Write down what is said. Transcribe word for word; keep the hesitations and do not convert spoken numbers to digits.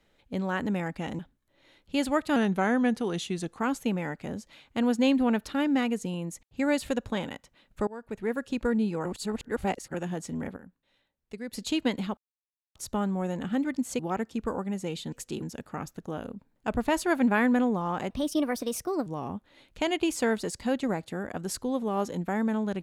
in Latin America. He has worked on environmental issues across the Americas and was named one of Time magazine's Heroes for the Planet for work with Riverkeeper New York for the Hudson River. The group's achievement helped spawn more than one hundred sixty waterkeeper organizations across the globe. A professor of environmental law at Pace University School of Law, Kennedy serves as co-director of the School of Law's Environmental Litigation